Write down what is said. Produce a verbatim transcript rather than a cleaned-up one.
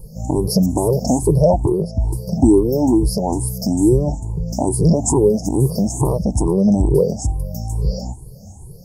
and some blood-tested helpers could be a real resource to you as you look for ways to increase profits and eliminate waste.